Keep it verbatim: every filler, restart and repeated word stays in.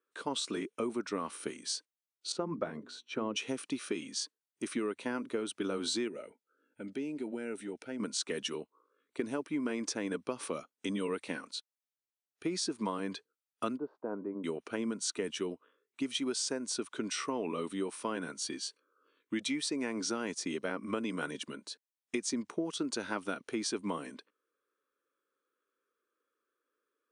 costly overdraft fees. Some banks charge hefty fees if your account goes below zero, and being aware of your payment schedule can help you maintain a buffer in your account. Peace of mind, understanding your payment schedule gives you a sense of control over your finances, reducing anxiety about money management. It's important to have that peace of mind.